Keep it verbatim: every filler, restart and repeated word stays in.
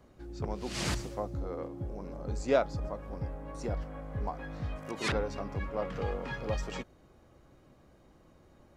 să mă duc să fac un ziar, să fac un ziar mare, lucru care s-a întâmplat la sfârșit.